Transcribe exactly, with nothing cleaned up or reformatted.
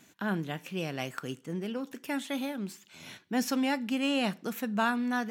andra kräla i skiten. Det låter kanske hemskt. Men som jag grät och förbannade